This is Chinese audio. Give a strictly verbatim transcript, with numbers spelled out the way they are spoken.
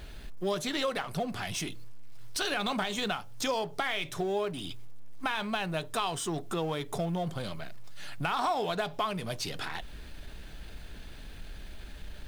我觉得有两通盘讯，这两通盘讯呢，就拜托你慢慢的告诉各位空中朋友们，然后我再帮你们解盘。